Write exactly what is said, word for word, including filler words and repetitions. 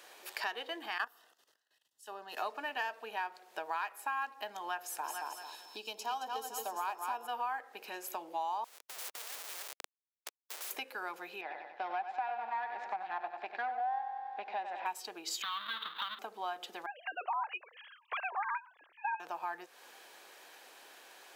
Cut it in half. So when we open it up, we have the right side and the left side. Left side. You can tell you can that tell this that is this the right, right side of the heart because the wall is thicker over here. The left side of the heart is going to have a thicker wall because it has to be stronger to pump the blood to the right side of the body. The heart is